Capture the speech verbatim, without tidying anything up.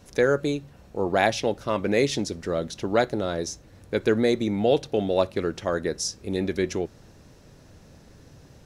therapy or rational combinations of drugs to recognize that there may be multiple molecular targets in individual